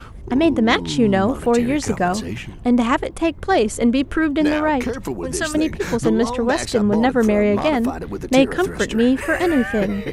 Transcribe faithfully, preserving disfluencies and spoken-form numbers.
I made the match, you know, four years ago, and to have it take place and be proved in now, the right, when so many people said Mister Weston would never marry again, may comfort me for anything.